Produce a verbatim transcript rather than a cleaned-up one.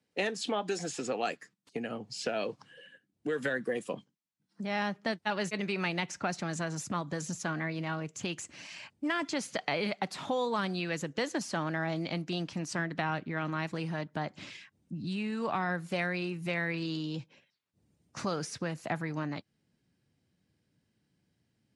and small businesses alike, you know, so we're very grateful. Yeah, that, that was going to be my next question was, as a small business owner, you know, it takes not just a, a toll on you as a business owner and, and being concerned about your own livelihood, but you are very, very close with everyone that